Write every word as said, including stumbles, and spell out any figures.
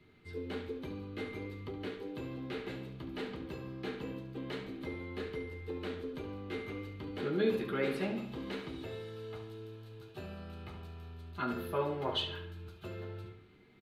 Remove the grating and the foam washer.